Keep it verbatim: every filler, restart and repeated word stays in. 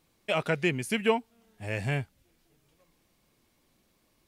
Academy sibyo? Ehe.